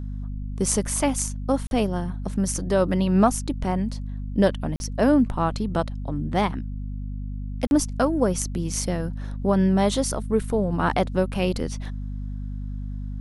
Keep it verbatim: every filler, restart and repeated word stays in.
The success or failure of Mister Daubeny must depend not on his own party but on them. It must always be so when measures of reform are advocated